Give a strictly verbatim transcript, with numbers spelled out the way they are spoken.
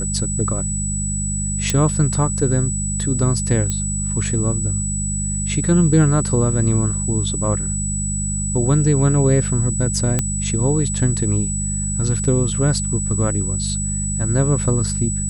said Pegari. She often talked to them two downstairs, for she loved them. She couldn't bear not to love anyone who was about her. But when they went away from her bedside, she always turned to me, as if there was rest where Pegari was, and never fell asleep